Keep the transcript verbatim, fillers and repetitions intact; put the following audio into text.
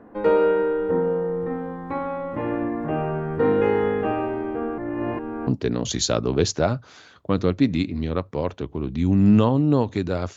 Non si sa dove sta. Quanto al P D, il mio rapporto è quello di un nonno che dà